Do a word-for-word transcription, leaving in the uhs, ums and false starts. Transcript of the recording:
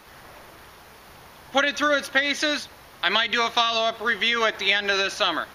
put it through its paces. I might do a follow-up review at the end of the summer.